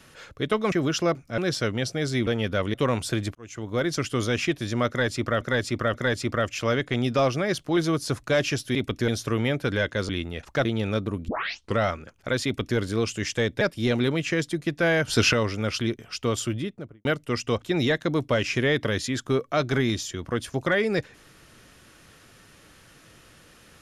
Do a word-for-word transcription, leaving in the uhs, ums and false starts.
По итогам вышло совместное заявление, в котором, среди прочего, говорится, что защита демократии, прократии, прократии прав человека не должна использоваться в качестве инструмента для оказания вторжения на другие страны. Россия подтвердила, что считает отъемлемой частью Китая. В США уже нашли, что осудить, например, то, что Пекин якобы поощряет российскую агрессию против Украины.